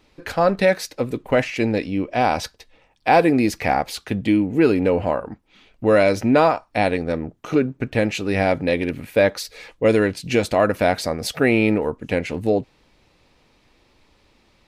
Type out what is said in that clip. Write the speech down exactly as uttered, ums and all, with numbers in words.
the context of the question that you asked, adding these caps could do really no harm, whereas not adding them could potentially have negative effects, whether it's just artifacts on the screen or potential volt.